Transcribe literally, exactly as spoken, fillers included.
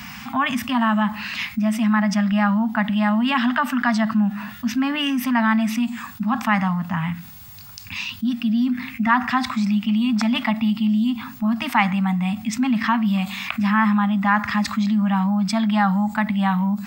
और इसके अलावा जैसे हमारा जल गया हो, कट गया हो या हल्का फुल्का जख्म हो, उसमें भी इसे लगाने से बहुत फ़ायदा होता है। ये क्रीम दांत खाज खुजली के लिए, जले कटे के लिए बहुत ही फ़ायदेमंद है। इसमें लिखा भी है जहाँ हमारे दांत खाज खुजली हो रहा हो, जल गया हो, कट गया हो